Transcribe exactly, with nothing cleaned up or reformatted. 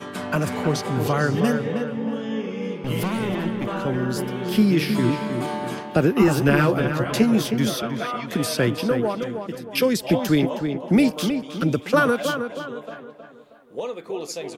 And of course, environment, environment becomes the key issue that it is now and continues to do so. You can say, do you know what? It's a choice between meat and the planet. One of the coolest things